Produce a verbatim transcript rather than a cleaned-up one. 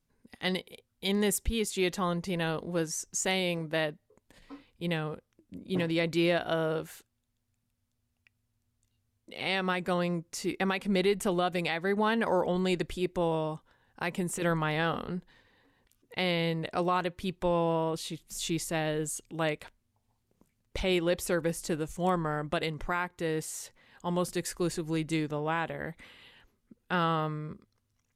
And in this piece, Jia Tolentino was saying that, you know, you know, the idea of, am I going to, am I committed to loving everyone or only the people I consider my own? And a lot of people, she she says, like, pay lip service to the former, but in practice, almost exclusively do the latter. Um,